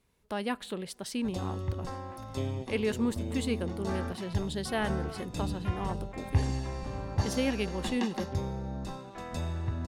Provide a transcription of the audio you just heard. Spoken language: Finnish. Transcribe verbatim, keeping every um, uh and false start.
tai jaksollista siniaaltoa. Eli jos muistat fysiikan tunnilta sen semmoisen säännöllisen tasaisen aaltokuvion. Ja sen jälkeen kun synnytet,